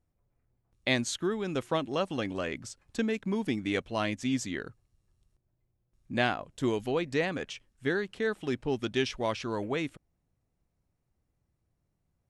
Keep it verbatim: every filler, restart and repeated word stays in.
And screw in the front leveling legs to make moving the appliance easier. Now, to avoid damage, very carefully pull the dishwasher away from